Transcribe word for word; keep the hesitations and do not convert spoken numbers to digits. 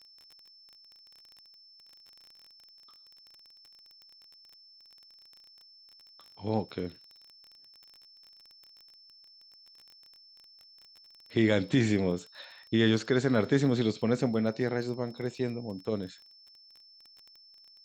Oh, ok. Gigantísimos. Y ellos crecen hartísimos. Si los pones en buena tierra, ellos van creciendo montones.